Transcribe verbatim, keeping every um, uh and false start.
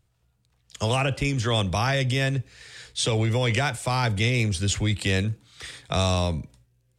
A lot of teams are on bye again, so we've only got five games this weekend. Um,